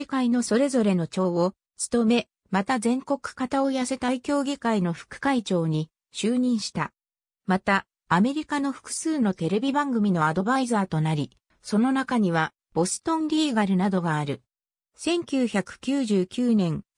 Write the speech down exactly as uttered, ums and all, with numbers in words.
会のそれぞれの長を務め、また全国片親世帯協議会の副会長に就任した。また、アメリカの複数のテレビ番組のアドバイザーとなり、その中にはボストンリーガルなどがある。せんきゅうひゃくきゅうじゅうきゅうねん、